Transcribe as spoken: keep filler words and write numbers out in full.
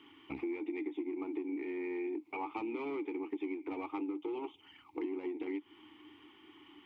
La ciudad tiene que seguir manten, eh, trabajando, tenemos que seguir trabajando todos. Hoy el ayuntamiento